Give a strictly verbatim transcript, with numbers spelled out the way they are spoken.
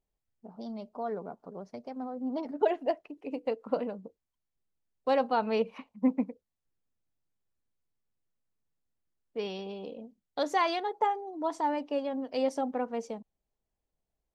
La ginecóloga, pero sé que mejor ginecóloga que ginecólogo. Bueno, para mí. Sí. O sea, ellos no están, vos sabés que ellos, ellos son profesionales.